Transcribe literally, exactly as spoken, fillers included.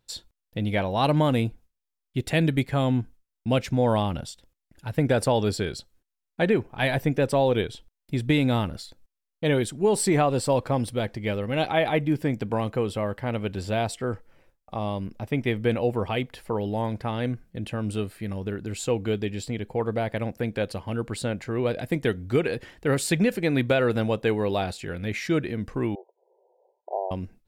and you got a lot of money, you tend to become much more honest. I think that's all this is. I do. I, I think that's all it is. He's being honest. Anyways, we'll see how this all comes back together. I mean, I, I do think the Broncos are kind of a disaster. Um, I think they've been overhyped for a long time in terms of, you know, they're they're so good, they just need a quarterback. I don't think that's one hundred percent true. I, I think they're good. They're significantly better than what they were last year, and they should improve. Um,